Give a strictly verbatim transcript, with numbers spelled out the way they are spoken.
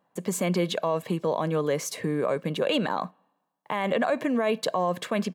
the percentage of people on your list who opened your email. And an open rate of twenty